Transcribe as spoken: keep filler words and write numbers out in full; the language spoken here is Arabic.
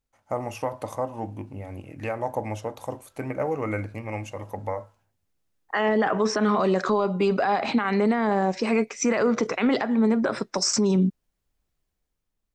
هل مشروع التخرج يعني ليه علاقة بمشروع التخرج في الترم الأول ولا الاتنين مالهمش علاقة ببعض؟ آه لا، بص انا هقول لك. هو بيبقى احنا عندنا في حاجات كتيره قوي بتتعمل قبل ما نبدا في التصميم.